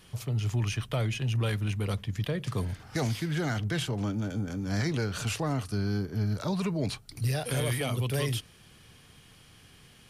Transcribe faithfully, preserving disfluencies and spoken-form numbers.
En ze voelen zich thuis en ze blijven dus bij de activiteiten komen. Ja, want jullie zijn eigenlijk best wel een, een, een hele geslaagde uh, ouderenbond. Ja, elf uh, ja wat, wat,